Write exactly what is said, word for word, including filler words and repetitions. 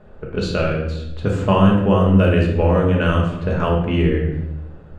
episodes to find one that is boring enough to help you.